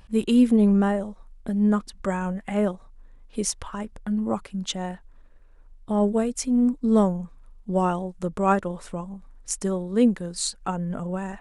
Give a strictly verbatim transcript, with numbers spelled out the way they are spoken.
the evening mail and nut brown ale, his pipe and rocking chair, are waiting long while the bridal throng still lingers unaware.